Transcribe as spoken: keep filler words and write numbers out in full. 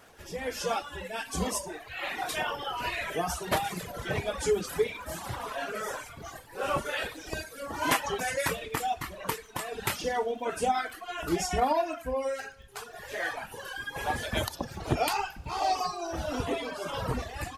Chair shot, but not twisted. Across the line, getting up to his feet. Just setting it up. Gonna hit the chair one more time. He's calling for it. Chair down. Oh! Oh!